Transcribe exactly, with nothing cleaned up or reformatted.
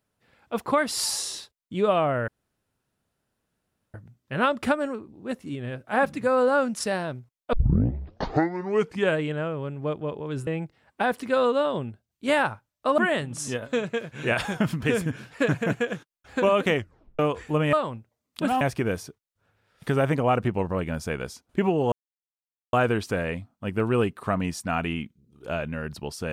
Of course you are. And I'm coming with you, you know. I have to go alone, Sam. I'm coming with you, you know. And what, what, what was the thing? I have to go alone. Yeah, alone. Friends. Yeah, yeah. Well, okay. So let me, alone. let me ask you this, because I think a lot of people are probably going to say this. People will either say, like the really crummy, snotty uh, nerds will say,